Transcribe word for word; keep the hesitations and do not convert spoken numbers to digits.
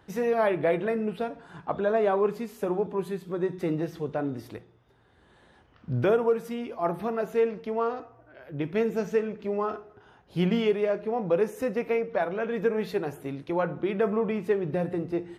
गाईडलाईननुसार आपल्याला यावर्षी सर्व प्रोसेसमध्ये चेंजेस होताना दिसले. दरवर्षी ऑर्फन असेल किंवा डिफेन्स असेल किंवा हिली एरिया किंवा बरेचसे जे काही पॅरलल रिझर्वेशन असतील किंवा पीडब्ल्यूडीचे विद्यार्थ्यांचे